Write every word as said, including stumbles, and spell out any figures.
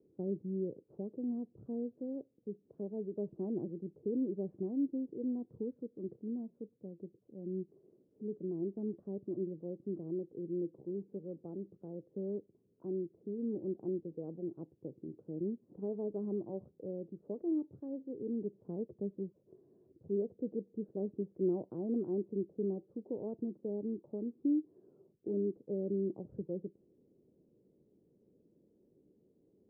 weil die Vorgängerpreise sich teilweise überschneiden. Also die Themen überschneiden sich, eben Naturschutz und Klimaschutz. Da gibt es ähm, viele Gemeinsamkeiten und wir wollten damit eben eine größere Bandbreite an Themen und an Bewerbungen abdecken können. Teilweise haben auch äh, die Vorgängerpreise eben gezeigt, dass es Projekte gibt, die vielleicht nicht genau einem einzigen Thema zugeordnet werden konnten und ähm, auch für solche